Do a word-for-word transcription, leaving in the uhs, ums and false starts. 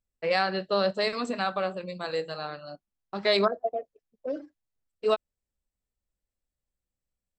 Ya, de todo. Estoy emocionada para hacer mi maleta, la verdad. Ok, igual, igual